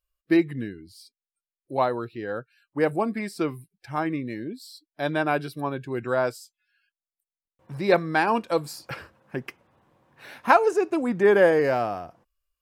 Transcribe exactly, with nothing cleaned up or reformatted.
big news why we're here. We have one piece of tiny news, and then I just wanted to address the amount of like, how is it that we did a uh,